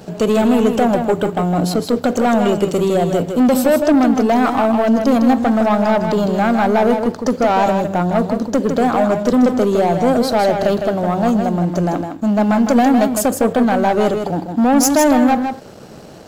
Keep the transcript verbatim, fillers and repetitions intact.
தெரியாம இழுத்து அவங்க போட்டுப்பாங்க. ஸோ தூக்கத்துல அவங்களுக்கு தெரியாது. இந்த ஃபோர்த் மந்த்ல அவங்க வந்துட்டு என்ன பண்ணுவாங்க அப்படின்னா நல்லாவே குத்துக்க ஆரம்பிப்பாங்க. குத்துக்கிட்டு அவங்க திரும்ப தெரியாது. ஸோ அதை ட்ரை பண்ணுவாங்க. இந்த மந்த்ல இந்த மந்த்ல நெக் சப்போர்ட் நல்லாவே இருக்கும். மோஸ்டா என்ன